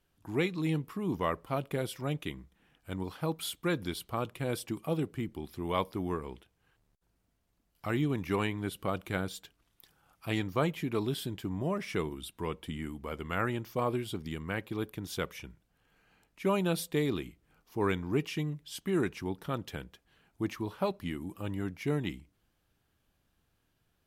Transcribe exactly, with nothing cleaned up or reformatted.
greatly improve our podcast ranking and will help spread this podcast to other people throughout the world. Are you enjoying this podcast? I invite you to listen to more shows brought to you by the Marian Fathers of the Immaculate Conception. Join us daily for enriching spiritual content, which will help you on your journey